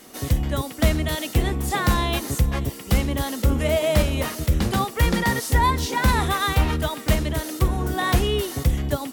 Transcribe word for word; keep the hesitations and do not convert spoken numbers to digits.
Don't blame it on the good times, blame it on the boogie. Don't blame it on the sunshine, don't blame it on the moonlight. Don't